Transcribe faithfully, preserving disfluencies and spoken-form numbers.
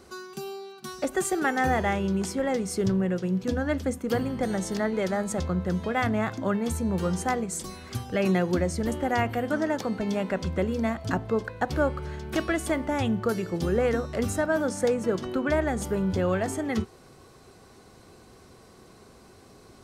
Esta semana dará inicio la edición número veintiuno del Festival Internacional de Danza Contemporánea Onésimo González. La inauguración estará a cargo de la compañía capitalina Apoc Apoc, que presenta en Código Bolero el sábado seis de octubre a las veinte horas en el